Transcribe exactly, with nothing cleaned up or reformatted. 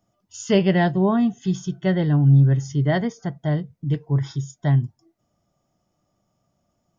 Se graduó en Física de la Universidad Estatal de Kirguistán.